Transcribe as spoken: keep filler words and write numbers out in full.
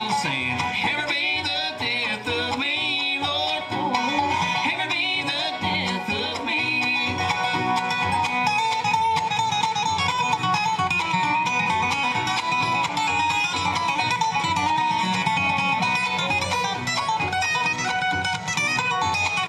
saying, happy be the death of me, Lord. Happy be the death of me.